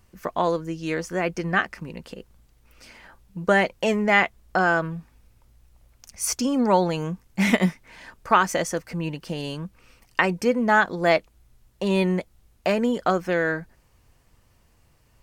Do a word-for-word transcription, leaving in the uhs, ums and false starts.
for all of the years that I did not communicate. But in that um, steamrolling process of communicating, I did not let in any other